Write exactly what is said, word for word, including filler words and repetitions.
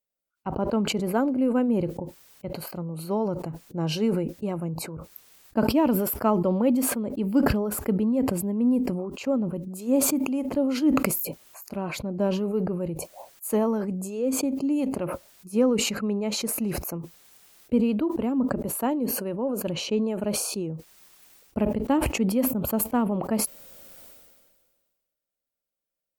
А потом через Англию в Америку, эту страну золота, наживы и авантюр. Как я разыскал дом Мэдисона и выкрал из кабинета знаменитого ученого десять литров жидкости. Страшно даже выговорить. Целых десять литров, делающих меня счастливцем. Перейду прямо к описанию своего возвращения в Россию. Пропитав чудесным составом костюм,